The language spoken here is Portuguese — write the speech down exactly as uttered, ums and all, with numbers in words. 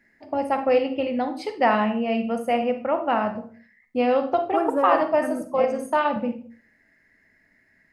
É conversar com ele que ele não te dá, e aí você é reprovado. E aí eu tô Pois é, preocupada com essas é, coisas, é sabe?